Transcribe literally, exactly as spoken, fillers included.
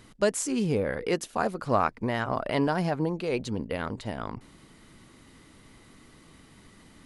But see here, it's five o'clock now, and I have an engagement downtown.